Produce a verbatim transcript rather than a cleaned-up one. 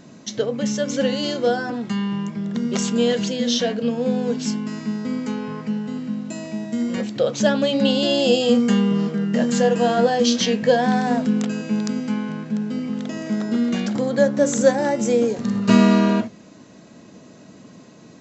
чтобы со взрывом бессмертие шагнуть. Но в тот самый миг, как сорвалась чека, откуда-то сзади